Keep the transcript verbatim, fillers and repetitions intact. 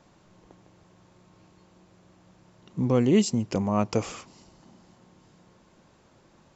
болезни томатов